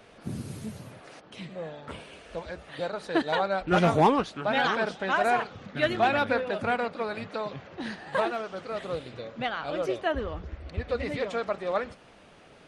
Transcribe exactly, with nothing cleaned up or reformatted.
No. Ya Rosé, la van a... ¿Nos la jugamos? Van a perpetrar, van a perpetrar otro delito. Van a perpetrar otro delito. Venga, un chiste, digo. Minuto dieciocho de partido, ¿vale?